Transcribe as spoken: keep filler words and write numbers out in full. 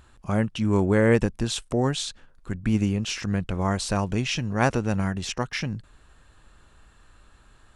Aren't you aware that this force could be the instrument of our salvation rather than our destruction?